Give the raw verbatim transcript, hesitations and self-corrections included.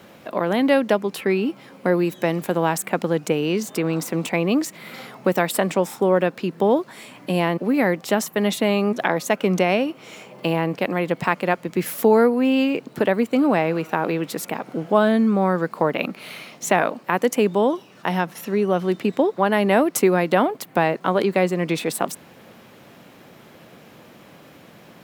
Orlando DoubleTree, where we've been for the last couple of days doing some trainings with our Central Florida people. And we are just finishing our second day and getting ready to pack it up. But before we put everything away, we thought we would just get one more recording. So at the table, I have three lovely people. One I know, two I don't, but I'll let you guys introduce yourselves.